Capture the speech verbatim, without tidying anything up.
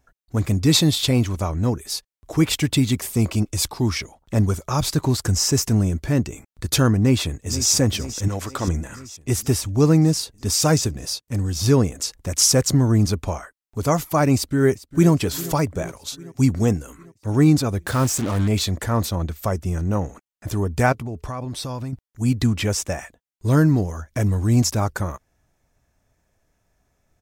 When conditions change without notice, quick strategic thinking is crucial. And with obstacles consistently impending, determination is essential in overcoming them. It's this willingness, decisiveness, and resilience that sets Marines apart. With our fighting spirit, we don't just fight battles, we win them. Marines are the constant our nation counts on to fight the unknown. And through adaptable problem solving, we do just that. Learn more at marines dot com.